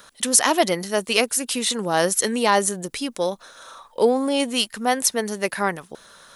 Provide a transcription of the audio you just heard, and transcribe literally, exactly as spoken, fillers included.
It was evident that the execution was, in the eyes of the people, only the commencement of the carnival.